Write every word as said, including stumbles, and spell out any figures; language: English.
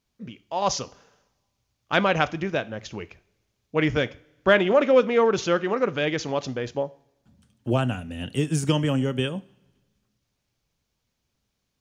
It'd be awesome. I might have to do that next week. What do you think? Brandon, you want to go with me over to Circa? You want to go to Vegas and watch some baseball? Why not, man? Is it going to be on your bill?